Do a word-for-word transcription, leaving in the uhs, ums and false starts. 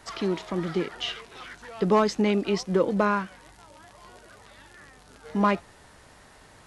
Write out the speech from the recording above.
rescued from the ditch. The boy's name is Do Ba. Mike